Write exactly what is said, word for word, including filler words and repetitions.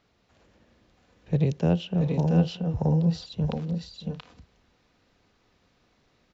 передача голос области